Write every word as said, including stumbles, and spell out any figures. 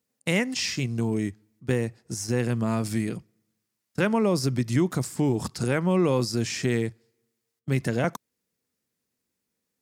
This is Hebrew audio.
אין שינוי בזרם האוויר. טרמולו זה בדיוק הפוך. טרמולו זה שמיתרי